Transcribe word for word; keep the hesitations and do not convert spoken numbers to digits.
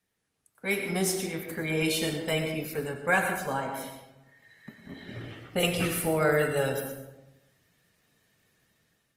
Great mystery of creation, thank you for the breath of life. Thank you for the